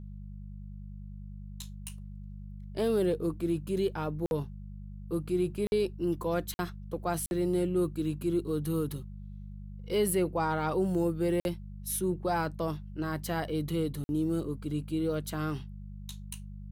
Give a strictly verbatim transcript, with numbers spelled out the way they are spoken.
Enwere okirikiri abụọ, okirikiri nke ọcha tụkwasịrị n'elu okirikiri odo odo. Ezekwara ụmụ obere square atọ na-acha edo edo n'ime okirikiri ọcha ahụ.